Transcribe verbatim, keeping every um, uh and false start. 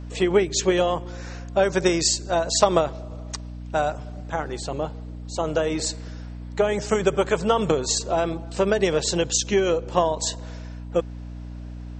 A few weeks we are over these uh, summer, uh, apparently summer, Sundays, going through the book of Numbers. Um, for many of us, an obscure part of